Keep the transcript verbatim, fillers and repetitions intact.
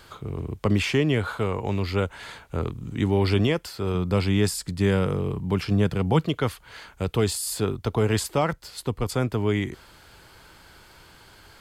помещениях он уже, его уже нет, даже есть, где больше нет работников. То есть такой рестарт стопроцентовый.